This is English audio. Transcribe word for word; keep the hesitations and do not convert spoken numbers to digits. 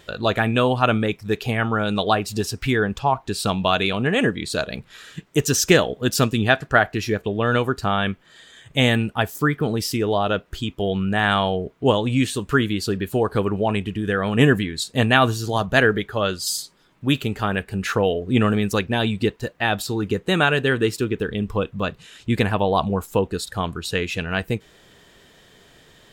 Like, I know how to make the camera and the lights disappear and talk to somebody on an interview setting. It's a skill. It's something you have to practice. You have to learn over time. And I frequently see a lot of people now, well, used to previously before COVID, wanting to do their own interviews. And now this is a lot better because we can kind of control, you know what I mean? It's like now you get to absolutely get them out of there. They still get their input, but you can have a lot more focused conversation. And I think